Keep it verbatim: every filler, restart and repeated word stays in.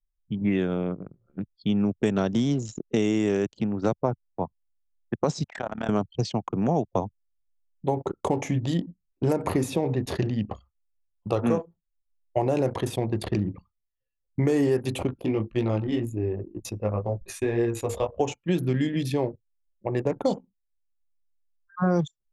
qui, euh, qui nous pénalise et euh, qui nous apathent, quoi. Je sais pas si tu as la même impression que moi ou pas. Donc, quand tu dis l'impression d'être libre, Hmm. d'accord? On a l'impression d'être libre. Mais il y a des trucs qui nous pénalisent, et- etc. Donc, c'est, ça se rapproche plus de l'illusion. On est d'accord?